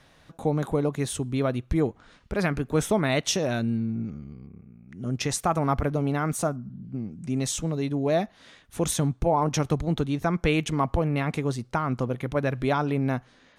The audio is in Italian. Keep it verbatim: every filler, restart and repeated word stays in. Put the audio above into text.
come quello che subiva di più. Per esempio in questo match eh, non c'è stata una predominanza di nessuno dei due, forse un po' a un certo punto di Ethan Page, ma poi neanche così tanto, perché poi Darby Allin